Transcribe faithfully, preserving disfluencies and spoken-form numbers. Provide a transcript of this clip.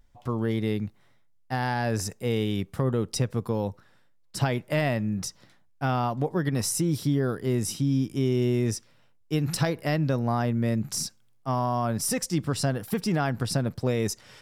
operating as a prototypical tight end. Uh, what we're going to see here is he is in tight end alignment on sixty percent, fifty-nine percent of plays.